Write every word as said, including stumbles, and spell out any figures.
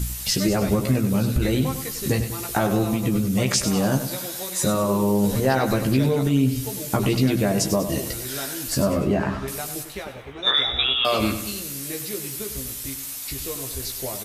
Actually, I'm working on one play that I will be doing next year. So yeah, but we will be updating you guys about that. So yeah. Um,